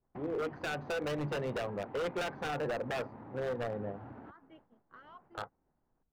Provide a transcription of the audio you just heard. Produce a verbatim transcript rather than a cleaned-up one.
ये एक साठ से मैं नीचे नहीं जाऊंगा, एक लाख साठ हजार बस। नहीं नहीं नहीं आप देखिए आप